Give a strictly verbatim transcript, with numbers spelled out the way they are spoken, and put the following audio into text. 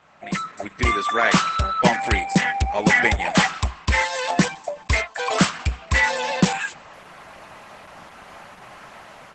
We do this right. Bump freaks, all opinion.